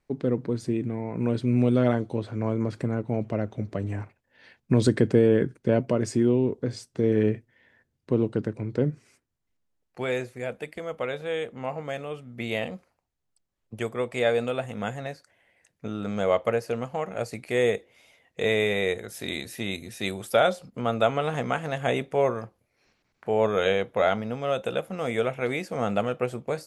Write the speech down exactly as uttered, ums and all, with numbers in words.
pero pues sí, no, no es, no es la gran cosa, no es más que nada como para acompañar. No sé qué te, te ha parecido, este, pues lo que te conté. Pues fíjate que me parece más o menos bien. Yo creo que ya viendo las imágenes l- me va a parecer mejor. Así que eh, si, si, si gustas, mandame las imágenes ahí por, por, eh, por a mi número de teléfono y yo las reviso, mandame el presupuesto.